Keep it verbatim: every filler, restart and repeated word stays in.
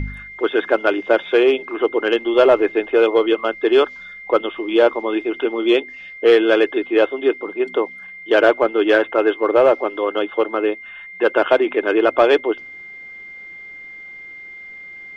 pues escandalizarse e incluso poner en duda la decencia del gobierno anterior, cuando subía, como dice usted muy bien, eh, la electricidad un diez por ciento. Y ahora, cuando ya está desbordada, cuando no hay forma de, de atajar y que nadie la pague, pues